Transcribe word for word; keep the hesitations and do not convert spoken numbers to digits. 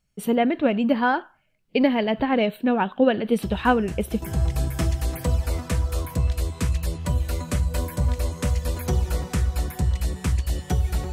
سلامة والدها إنها لا تعرف نوع القوى التي ستحاول الاستفادة.